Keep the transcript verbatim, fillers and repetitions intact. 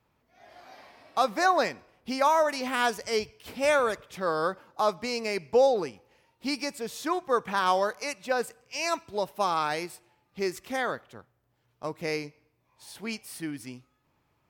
A villain. He already has a character of being a bully. He gets a superpower, it just amplifies his character. Okay, sweet Susie,